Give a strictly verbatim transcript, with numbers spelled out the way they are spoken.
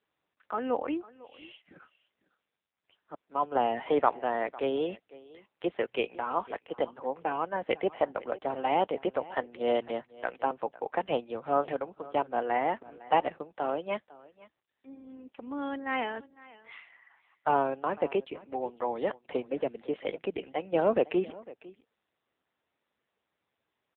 có lỗi. Mong là hy vọng là cái cái sự kiện đó, là cái tình huống đó nó sẽ tiếp thêm động lực cho Lá để tiếp tục hành nghề nè, tận tâm phục vụ khách hàng nhiều hơn theo đúng phương châm mà Lá Lá đã hướng tới nhé. Ừ, cảm ơn Lai ạ. À, nói về cái chuyện buồn rồi á, thì bây giờ mình chia sẻ những cái điểm đáng nhớ về cái